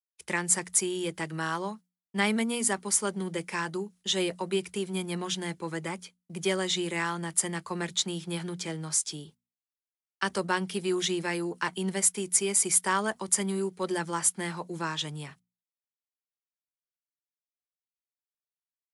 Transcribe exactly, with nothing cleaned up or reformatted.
Transakcií je tak málo, najmenej za poslednú dekádu, že je objektívne nemožné povedať, kde leží reálna cena komerčných nehnuteľností. A to banky využívajú a investície si stále oceňujú podľa vlastného uváženia.